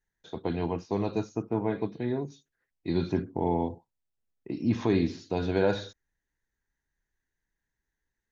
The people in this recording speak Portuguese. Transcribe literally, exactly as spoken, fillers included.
que apanhou o Barcelona até se bateu bem contra eles e do tipo. E e foi isso, estás a ver? Acho